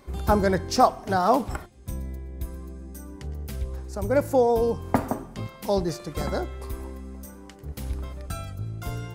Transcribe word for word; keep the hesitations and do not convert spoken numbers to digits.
I'm going to chop now. So I'm going to fold all this together.